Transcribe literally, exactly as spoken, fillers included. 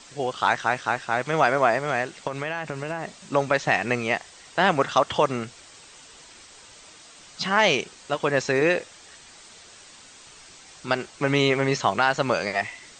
โหขายขายขายขายไม่ไหวไม่ไหวไม่ไหวทนไม่ได้ทนไม่ได้ลงไปแสนหนึ่งเงี้ยถ้าสมมติเขาทนใช่แล้วควรจะซื้อมันมันมีมันมีสองด้านเสมอไง